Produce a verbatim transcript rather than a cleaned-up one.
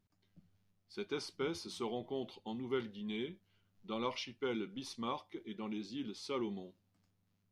Cette espèce se rencontre en Nouvelle-Guinée, dans l'archipel Bismarck et dans les îles Salomon.